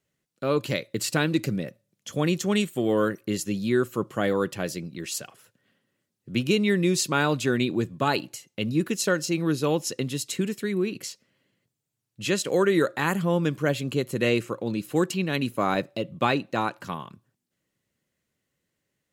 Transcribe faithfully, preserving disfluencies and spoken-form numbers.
Okay, it's time to commit. twenty twenty-four is the year for prioritizing yourself. Begin your new smile journey with Byte, and you could start seeing results in just two to three weeks. Just order your at-home impression kit today for only fourteen ninety-five at byte dot com.